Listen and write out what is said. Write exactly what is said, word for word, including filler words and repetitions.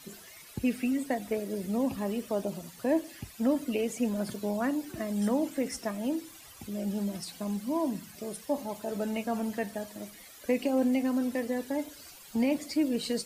He feels that there is no hurry for the hawker, no place he must go on, and no fixed time when he must come home. तो उसको hawker बनने का मन कर जाता है. फिर क्या बनने का मन कर जाता है? Next he wishes